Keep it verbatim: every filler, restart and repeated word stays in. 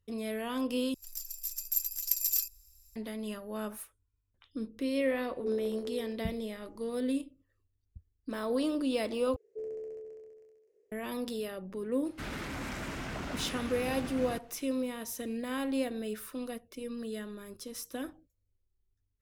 yenye rangi ndani ya wavu. Mpira umeingia ndani ya goli. Mawingu yaliyo rangi ya buluu. Mshambuliaji wa timu ya Arsenal ameifunga timu ya Manchester.